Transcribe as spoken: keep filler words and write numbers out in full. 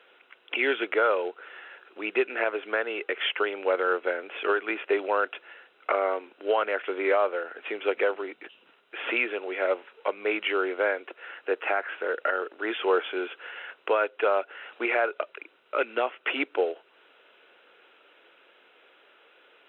years ago, we didn't have as many extreme weather events, or at least they weren't um, one after the other. It seems like every season we have a major event that taxes our, our resources, but uh, we had enough people